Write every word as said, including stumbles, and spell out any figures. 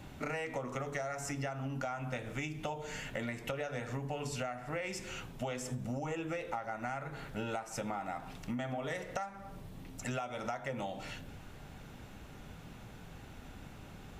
récord, creo que ahora sí ya nunca antes visto en la historia de RuPaul's Drag Race, pues vuelve a ganar la semana. ¿Me molesta? La verdad que no.